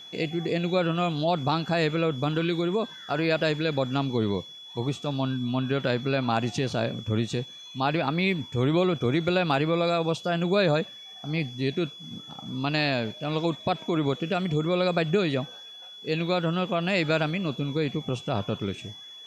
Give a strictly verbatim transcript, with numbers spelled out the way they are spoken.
এইটো এনেকুৱা ধৰণৰ মদ ভাং খাই আহি পেলাই উদ্ভণ্ডালি কৰিব আৰু ইয়াত আহি পেলাই বদনাম কৰিব। বশিষ্ঠ মন্দিৰত আহি পেলাই মাৰিছে, চাই ধৰিছে, মাৰি আমি ধৰিবলৈ ধৰি পেলাই মাৰিব লগা অৱস্থা এনেকুৱাই হয়। আমি যিহেতু মানে তেওঁলোকে উৎপাত কৰিব, তেতিয়া আমি ধৰিব লগা বাধ্য হৈ যাওঁ। এনেকুৱা ধৰণৰ কাৰণে এইবাৰ আমি নতুনকৈ এইটো প্ৰস্তাৱ হাতত লৈছোঁ।